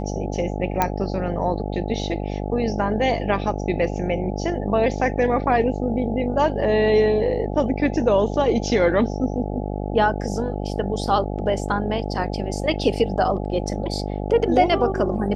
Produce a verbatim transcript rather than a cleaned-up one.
için içerisindeki laktoz oranı oldukça düşük. Bu yüzden de rahat bir besin benim için. Bağırsaklarıma faydasını bildiğimden e, tadı kötü de olsa içiyorum. Ya kızım işte bu sağlıklı beslenme çerçevesinde kefir de alıp getirmiş. Dedim dene bakalım hani